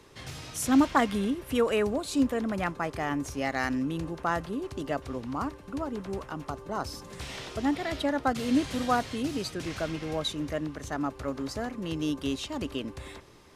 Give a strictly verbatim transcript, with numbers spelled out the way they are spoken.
Selamat pagi, V O A Washington menyampaikan siaran Minggu pagi tiga puluh Maret dua ribu empat belas. Pengantar acara pagi ini Purwati di studio kami di Washington bersama produser Nini G. Syadikin.